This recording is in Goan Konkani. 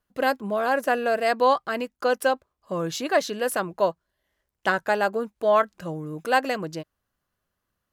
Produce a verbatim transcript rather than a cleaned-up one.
उपरांत मळार जाल्लो रेबो आनी कचप हळशीक आशिल्लो सामको, ताका लागून पोट धवळूंक लागलें म्हजें.